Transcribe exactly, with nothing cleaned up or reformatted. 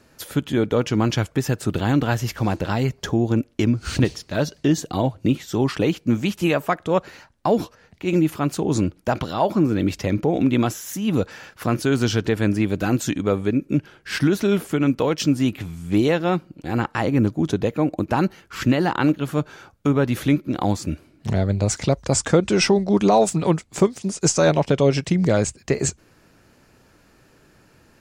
führt die deutsche Mannschaft bisher zu dreiunddreißig Komma drei Toren im Schnitt. Das ist auch nicht so schlecht. Ein wichtiger Faktor, auch gegen die Franzosen. Da brauchen sie nämlich Tempo, um die massive französische Defensive dann zu überwinden. Schlüssel für einen deutschen Sieg wäre eine eigene gute Deckung und dann schnelle Angriffe über die flinken Außen. Ja, wenn das klappt, das könnte schon gut laufen. Und fünftens ist da ja noch der deutsche Teamgeist. Der ist